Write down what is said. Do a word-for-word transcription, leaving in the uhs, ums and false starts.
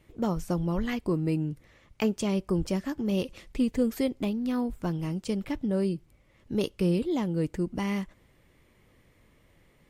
bỏ dòng máu lai của mình. Anh trai cùng cha khác mẹ thì thường xuyên đánh nhau và ngáng chân khắp nơi. Mẹ kế là người thứ ba.